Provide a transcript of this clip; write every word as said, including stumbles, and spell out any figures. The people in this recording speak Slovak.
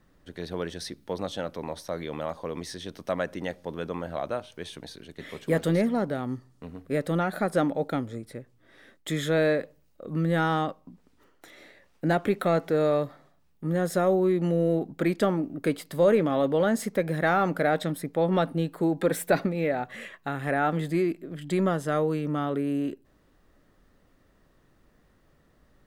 Že keď hovoríš, že si poznačená to nostalgiou, melanchóliou, myslíš, že to tam aj ty nejak podvedome hľadáš? Vieš, čo myslíš, že keď počúvaš? Ja to nehľadám. Uh-huh. Ja to nachádzam okamžite. Čiže mňa napríklad mňa zaujmú pri tom, keď tvorím, alebo len si tak hrám, kráčam si po hmatníku prstami a, a hrám, vždy, vždy ma zaujímali